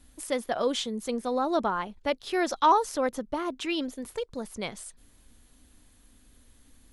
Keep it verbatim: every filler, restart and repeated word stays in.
says the ocean sings a lullaby that cures all sorts of bad dreams and sleeplessness.